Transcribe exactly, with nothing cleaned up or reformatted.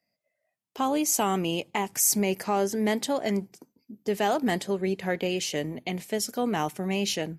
Polysomy X may cause mental and developmental retardation and physical malformation.